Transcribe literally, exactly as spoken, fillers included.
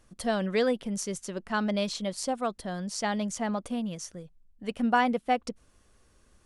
Tone really consists of a combination of several tones sounding simultaneously. The combined effect